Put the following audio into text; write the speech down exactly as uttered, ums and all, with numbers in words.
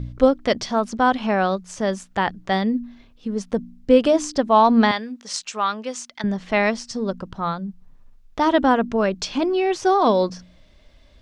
book that tells about Harold says that then he was the biggest of all men, the strongest and the fairest to look upon. That about a boy ten years old.